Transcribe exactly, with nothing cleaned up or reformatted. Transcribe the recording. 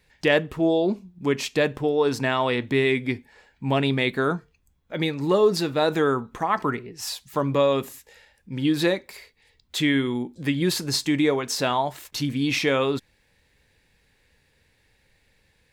Deadpool, which Deadpool is now a big moneymaker. I mean, loads of other properties, from both music to the use of the studio itself, T V shows.